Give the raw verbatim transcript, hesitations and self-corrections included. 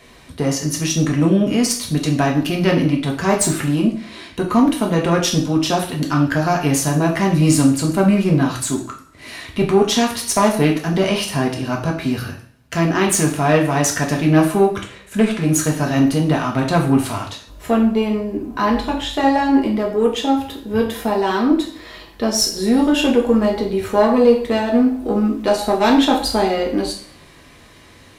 der es inzwischen gelungen ist, mit den beiden Kindern in die Türkei zu fliehen, bekommt von der deutschen Botschaft in Ankara erst einmal kein Visum zum Familiennachzug. Die Botschaft zweifelt an der Echtheit ihrer Papiere. Kein Einzelfall weiß Katharina Vogt, Flüchtlingsreferentin der Arbeiterwohlfahrt. Von den Antragstellern in der Botschaft wird verlangt, dass syrische Dokumente, die vorgelegt werden, um das Verwandtschaftsverhältnis